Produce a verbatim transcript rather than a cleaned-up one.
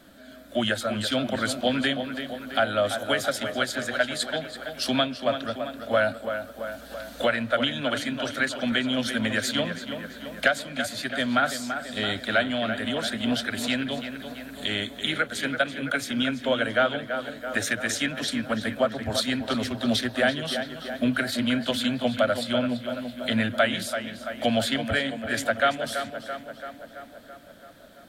cuya sanción corresponde a las juezas y jueces de Jalisco, suman cuarenta mil novecientos tres convenios de mediación, casi un diecisiete más eh, que el año anterior. Seguimos creciendo eh, y representan un crecimiento agregado de setecientos cincuenta y cuatro por ciento en los últimos siete años, un crecimiento sin comparación en el país. Como siempre destacamos,